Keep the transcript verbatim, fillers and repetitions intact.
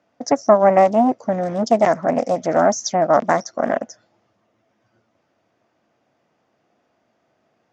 فوق‌العاده کنونی که در حال اجراست رقابت کند.